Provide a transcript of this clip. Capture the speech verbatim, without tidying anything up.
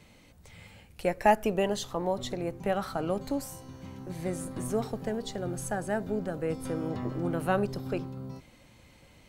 כי הקעתי בין השכמות שלי את פרח הלוטוס, וזו החותמת של המסע, זה הבודה בעצם, הוא, הוא נבע מתוכי.